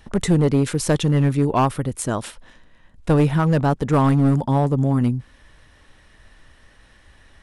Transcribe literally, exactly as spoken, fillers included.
opportunity for such an interview offered itself, though he hung about the drawing room all the morning.